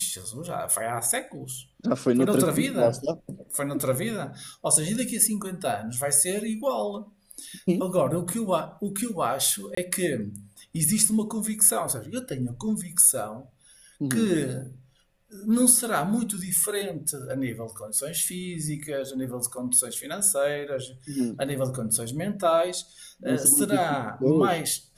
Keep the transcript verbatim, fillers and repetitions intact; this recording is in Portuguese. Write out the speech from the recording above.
Jesus, já foi há séculos. Já foi, foi noutra vida. vida. Foi noutra vida. Ou seja, daqui a cinquenta anos vai ser igual. Sim. Agora, o que, eu, o que eu acho é que existe uma convicção. Ou seja, eu tenho a convicção uhum. que não será muito diferente a nível de condições físicas, a nível de condições financeiras, uhum. a nível de condições mentais. Uh, será mais...